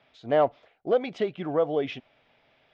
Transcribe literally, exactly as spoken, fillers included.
Now, let me take you to Revelation